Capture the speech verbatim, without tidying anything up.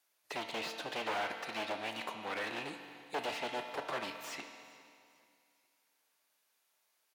degli studi d'arte di Domenico Morelli e di Filippo Palizzi.